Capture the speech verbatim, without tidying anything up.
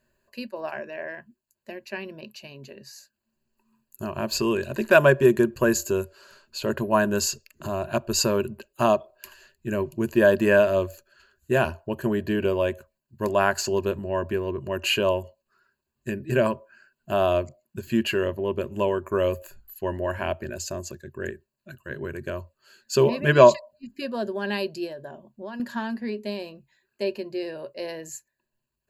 people are there. They're trying to make changes. Oh, absolutely. I think that might be a good place to start to wind this uh, episode up, you know, with the idea of, yeah, what can we do to like relax a little bit more, be a little bit more chill in, you know, uh, the future of a little bit lower growth for more happiness. Sounds like a great, a great way to go. So maybe, maybe I'll give people the one idea though. One concrete thing they can do is